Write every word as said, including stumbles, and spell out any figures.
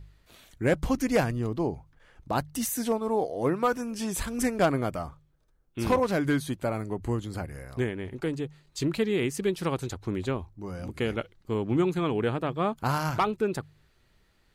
래퍼들이 아니어도 마티스전으로 얼마든지 상생 가능하다. 음. 서로 잘 될 수 있다라는 걸 보여준 사례예요. 네네. 그러니까 이제 짐 캐리의 에이스 벤츄라 같은 작품이죠. 뭐예요? 이렇게 네. 그 무명생활 오래 하다가 아. 빵 뜬 작.